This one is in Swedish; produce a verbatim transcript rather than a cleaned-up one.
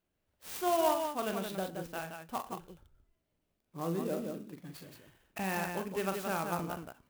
så håller Nooshi Dadgostar tal. Ja, det gör jag inte kanske. Eh, och det var sövande.